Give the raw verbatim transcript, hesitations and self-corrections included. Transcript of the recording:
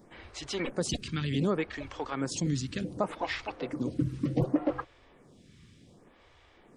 C'était Pacific Marivino avec une programmation musicale pas franchement techno.